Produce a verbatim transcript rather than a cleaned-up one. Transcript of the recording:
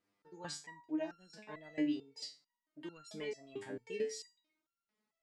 Dues temporades en alevins, dues més en infantils.